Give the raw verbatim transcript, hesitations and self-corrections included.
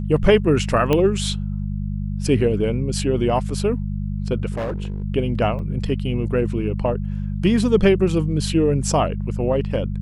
Your papers, travelers. See here then, monsieur the officer, said Defarge, getting down and taking him gravely apart. These are the papers of monsieur inside, with a white head.